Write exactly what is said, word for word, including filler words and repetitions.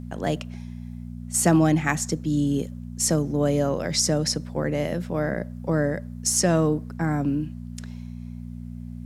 Like, someone has to be so loyal or so supportive or or so um,